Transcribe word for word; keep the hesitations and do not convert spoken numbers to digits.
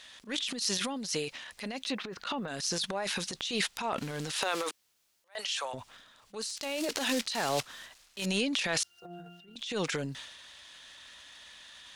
Rich Missus Romsey connected with commerce as wife of the chief partner in the firm of Renshaw, was staying at the hotel in the interest of her three children.